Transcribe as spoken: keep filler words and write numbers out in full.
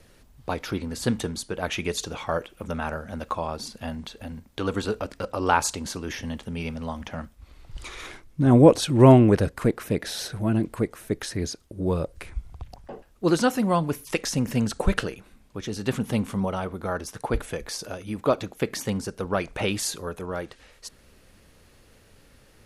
by treating the symptoms, but actually gets to the heart of the matter and the cause, and, and delivers a, a, a lasting solution into the medium and long term. Now, what's wrong with a quick fix? Why don't quick fixes work? Well, there's nothing wrong with fixing things quickly, which is a different thing from what I regard as the quick fix. Uh, you've got to fix things at the right pace or at the right